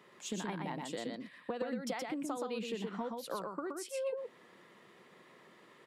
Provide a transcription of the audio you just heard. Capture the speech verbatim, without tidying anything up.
should I mention? Whether debt consolidation helps or hurts you?